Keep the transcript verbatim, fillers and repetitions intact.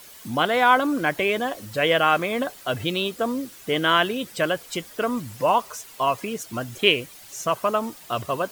मलयाळम् नटेन जयरामेण अभिनीतं तेनाली चलच्चित्रं box office मध्ये सफलम् अभवत्।